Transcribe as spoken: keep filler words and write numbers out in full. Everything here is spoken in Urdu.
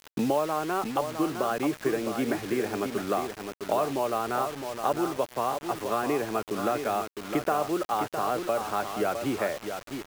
مولانا عبد الباری فرنگی محلی رحمت اللہ اور مولانا ابو الوفا افغانی رحمت اللہ کا کتاب الآثار پر حاشیہ بھی ہے۔